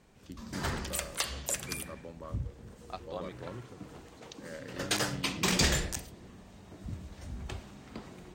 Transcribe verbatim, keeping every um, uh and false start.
que da coisa da bomba atômica. Bomba atômica. É, ele